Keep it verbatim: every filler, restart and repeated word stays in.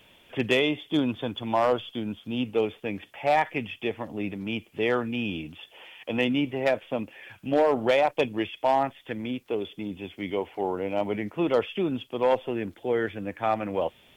today's students and tomorrow's students need those things packaged differently to meet their needs. And they need to have some more rapid response to meet those needs as we go forward. And I would include our students, but also the employers in the Commonwealth.